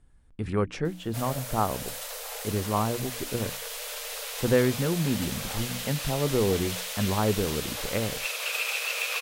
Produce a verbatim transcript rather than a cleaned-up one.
If your church is not infallible, it is liable to err. For there is no medium between infallibility and liability to err.